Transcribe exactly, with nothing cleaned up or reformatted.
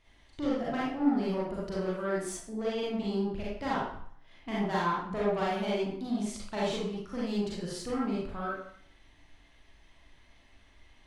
stood that my only hope of deliverance lay in being picked up, and that, though by heading east I should be clinging to the stormy part,